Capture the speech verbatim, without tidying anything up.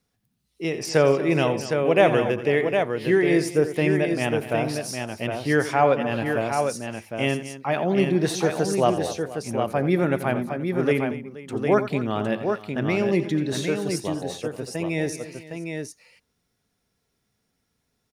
It so, you know, so, whatever, you know, that there whatever, that here is the thing that manifests, and here how it manifests, and I only do the surface level. You know, if I'm even if I'm relating to working on it, I may only do the surface level. But the thing is,